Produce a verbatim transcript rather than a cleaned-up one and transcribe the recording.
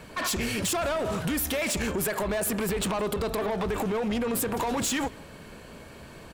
Chorão, do skate. O Zé Comé simplesmente parou toda a troca pra poder comer um Minion, não sei por qual motivo.